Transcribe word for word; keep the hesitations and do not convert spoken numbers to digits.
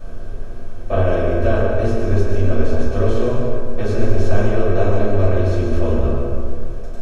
Para evitar este destino desastroso, es necesario darle un barril sin fondo.